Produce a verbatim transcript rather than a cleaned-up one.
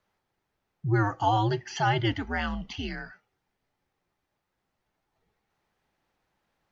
We're all excited around here.